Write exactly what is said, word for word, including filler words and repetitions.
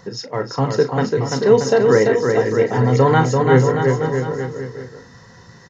are consequently still separated by the Amazonas River.